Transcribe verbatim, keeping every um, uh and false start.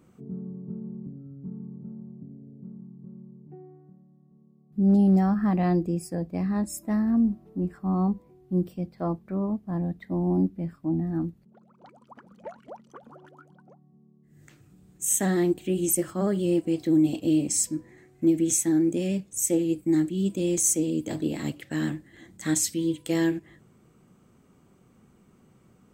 نینا هرندیزاده هستم. میخوام این کتاب رو براتون بخونم. سنگریزه‌های بدون اسم، نویسنده سید نوید سید علی اکبر، تصویرگر